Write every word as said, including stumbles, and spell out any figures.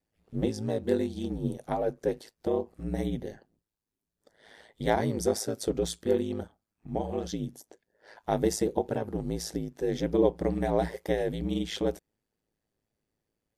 My jsme byli jiní, ale teď to nejde. Já jim zase, co dospělým, mohl říct. A vy si opravdu myslíte, že bylo pro mne lehké vymýšlet